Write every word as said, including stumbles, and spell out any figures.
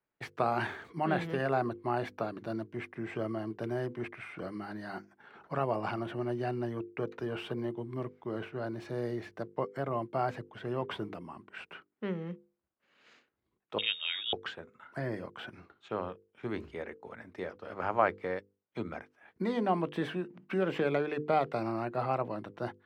Monesti mm-hmm. eläimet maistaa, mitä ne pystyy syömään ja mitä ne ei pysty syömään. Ja oravallahan on semmoinen jännä juttu, että jos se niin kuin myrkkyä syö, niin se ei sitä eroon pääse, kun se ei oksentamaan pysty. Mm-hmm. Oksenna. Ei oksenna. Se on hyvinkin erikoinen tieto ja vähän vaikea ymmärtää. Niin on, mutta siis pyrsiöillä ylipäätään on aika harvoin tätä